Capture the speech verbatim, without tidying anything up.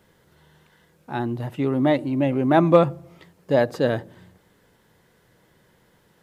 And if you, rem you may remember that uh,